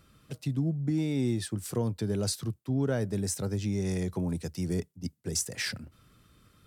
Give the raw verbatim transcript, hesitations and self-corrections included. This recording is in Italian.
Certi dubbi sul fronte della struttura e delle strategie comunicative di PlayStation.